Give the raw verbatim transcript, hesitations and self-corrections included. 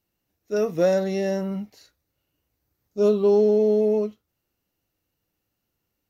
the valiant, the Lord